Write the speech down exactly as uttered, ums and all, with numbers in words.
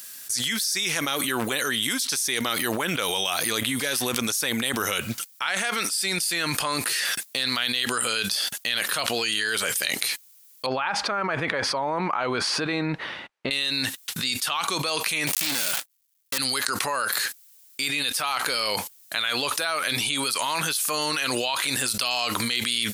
You see him out your window, or used to see him out your window a lot. Like, you guys live in the same neighborhood. I haven't seen C M Punk in my neighborhood in a couple of years, I think. The last time I think I saw him, I was sitting in the Taco Bell Cantina in Wicker Park, eating a taco, and I looked out, and he was on his phone and walking his dog maybe